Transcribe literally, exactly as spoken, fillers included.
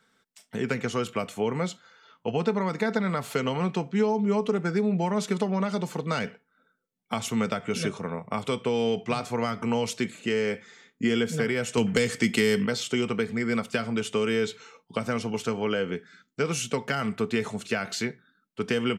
Ήταν και σε όλες τις πλατφόρμες. Οπότε πραγματικά ήταν ένα φαινόμενο το οποίο ομοιότερο, παιδί μου, μπορώ να σκεφτώ μονάχα το Fortnite. Ας πούμε μετά πιο σύγχρονο. Ναι. Αυτό το platform agnostic και η ελευθερία ναι. στον παίχτη και μέσα στο ίδιο το παιχνίδι να φτιάχνονται ιστορίες ο καθένας όπως το βολεύει. Δεν το συζητώ καν το τι έχουν φτιάξει. Το ότι έβλεπα